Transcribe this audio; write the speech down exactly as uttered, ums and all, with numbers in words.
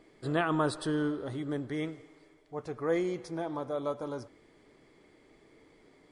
ni'mas to a human being. What a great ni'mah that Allah Ta'ala has